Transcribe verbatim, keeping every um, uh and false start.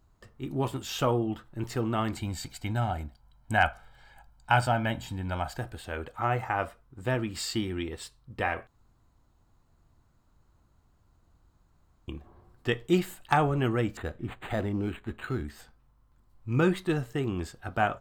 it wasn't sold until nineteen sixty-nine. Now, as I mentioned in the last episode, I have very serious doubt that if our narrator is telling us the truth, most of the things about